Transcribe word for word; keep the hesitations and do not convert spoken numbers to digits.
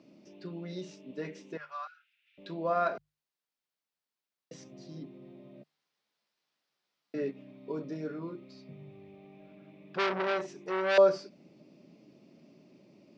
tuis, dextera, tua, esci, oderut, pones, eos,